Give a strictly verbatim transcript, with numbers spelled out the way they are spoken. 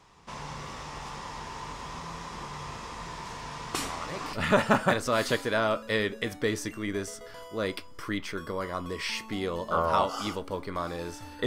And so I checked it out, and it's basically this like preacher going on this spiel of oh. how evil Pokemon is.